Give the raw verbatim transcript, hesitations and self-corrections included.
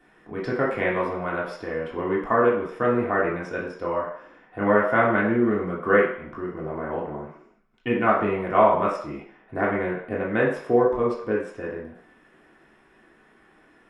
We took our candles and went upstairs, where we parted with friendly heartiness at his door, and where I found my new room a great improvement on my old one, it not being at all musty, and having a, an immense four-post bedstead in it.